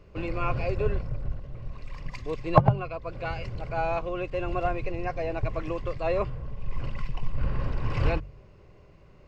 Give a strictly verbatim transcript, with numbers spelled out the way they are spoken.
Huli mga ka-idol. Buti na lang nakapagkain, nakahuli tayo ng marami kanina kaya nakapagluto tayo. Ayan.